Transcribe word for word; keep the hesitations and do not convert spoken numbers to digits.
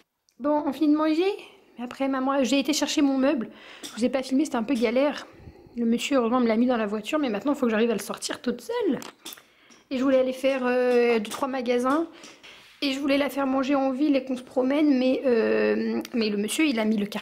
Bon, on finit de manger. Après, maman, j'ai été chercher mon meuble. Je vous ai pas filmé, c'était un peu galère. Le monsieur, heureusement, me l'a mis dans la voiture, mais maintenant, il faut que j'arrive à le sortir toute seule. Et je voulais aller faire euh, deux trois magasins. Et je voulais la faire manger en ville et qu'on se promène, mais, euh, mais le monsieur, il a mis le carton